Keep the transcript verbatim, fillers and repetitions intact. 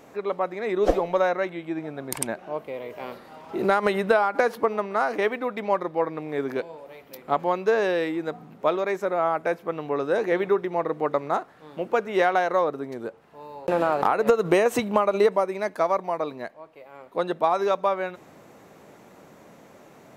மார்க்கெட்ல பாத்தீங்கன்னா இருபத்தி ஒன்பதாயிரம் ரூபாய்க்கு விக்குதுங்க இந்த மிஷினை. Okay right. நாம இதை அட்டாச் பண்ணோம்னா ஹெவி டியூட்டி மோட்டர் போடணுங்க இதுக்கு. அப்போ வந்து இந்த பல்வரைசர் அட்டாச் பண்ணும் பொழுது ஹெவி டியூட்டி மோட்டர் போட்டோம்னா முப்பத்தி ஏழாயிரம் ரூபா வருதுங்க இது. அடுத்தது பேசிக் மாடல்லையே பார்த்தீங்கன்னா கவர் மாடலுங்க. கொஞ்சம் பாதுகாப்பாக வேணும்.